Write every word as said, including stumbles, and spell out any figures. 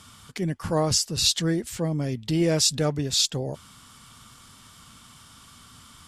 looking across the street from a D S W store.